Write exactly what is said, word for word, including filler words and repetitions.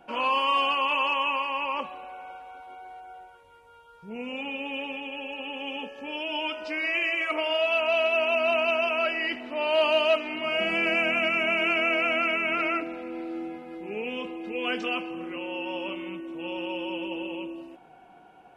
Tutto è già pronto.